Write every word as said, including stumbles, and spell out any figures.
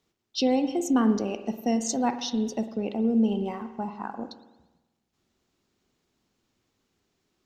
During his mandate the first elections of Greater Romania were held.